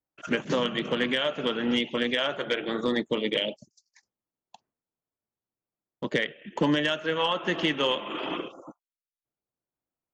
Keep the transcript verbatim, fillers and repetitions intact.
Metodi collegati, guadagni collegati, Berganzoni collegati. Ok, come le altre volte chiedo